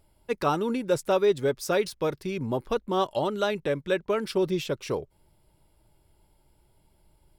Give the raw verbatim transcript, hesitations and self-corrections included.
તમે કાનૂની દસ્તાવેજ વેબસાઇટ્સ પરથી મફતમાં ઓનલાઇન ટેમ્પલેટ પણ શોધી શકશો.